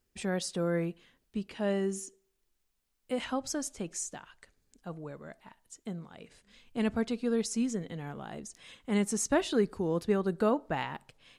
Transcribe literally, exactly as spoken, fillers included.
share our story because it helps us take stock of where we're at in life, in a particular season in our lives. And it's especially cool to be able to go back